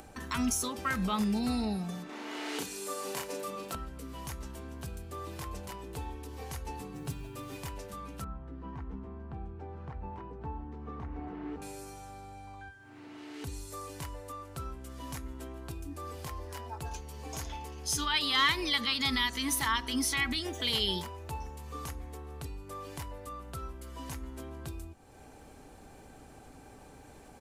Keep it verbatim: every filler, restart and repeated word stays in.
Ang super bango. So ayan, lagay na natin sa ating serving plate.